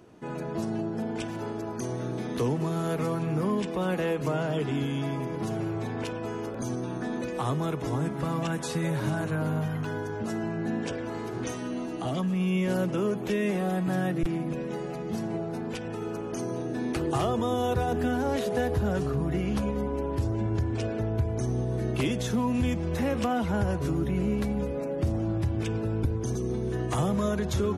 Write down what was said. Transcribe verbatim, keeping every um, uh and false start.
তোমার অন্য পাড়ে বাড়ি, আমার ভয় পাওয়া চেহারা, আমি আদতে আনারি, আমার আকাশ দেখা ঘুড়ি, কিছু মিথ্যে বাহাদুরি, আমার চোখ